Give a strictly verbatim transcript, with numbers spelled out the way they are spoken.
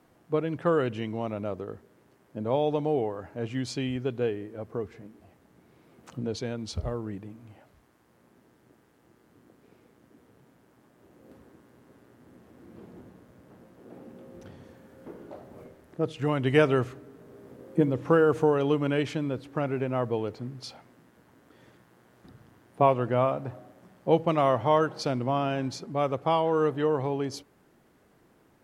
but encouraging one another, and all the more as you see the day approaching. And this ends our reading. Let's join together in the prayer for illumination that's printed in our bulletins. Father God, open our hearts and minds by the power of your Holy Spirit,